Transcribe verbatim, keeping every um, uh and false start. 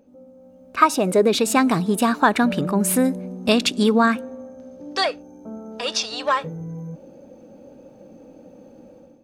他选择的是香港一家化妆品公司 H E Y。 对， H E Y。